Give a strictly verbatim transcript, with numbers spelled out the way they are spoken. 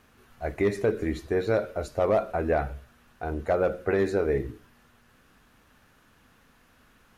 Aquesta tristesa estava allà, en cada presa d'ell.